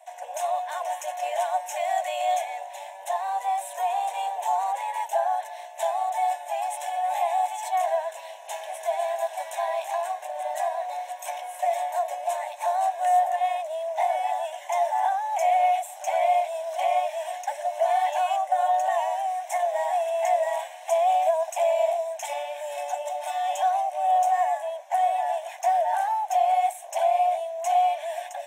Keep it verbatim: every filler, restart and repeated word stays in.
Come on, I'ma stick it all till the end. Love is raining, won't it ever? Know that we still have each other. You can stand under my umbrella. You can stand under my umbrella. L O S A under my umbrella. L O S A under my umbrella.